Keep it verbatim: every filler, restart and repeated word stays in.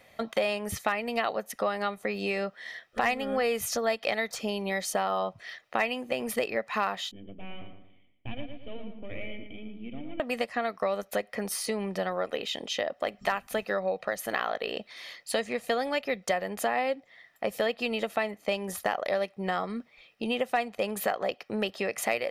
things, finding out what's going on for you, finding mm-hmm. ways to like entertain yourself, finding things that you're passionate about. That is so important, and you don't want to be the kind of girl that's like consumed in a relationship. Like that's like your whole personality. So if you're feeling like you're dead inside, I feel like you need to find things that are like numb. You need to find things that like make you excited.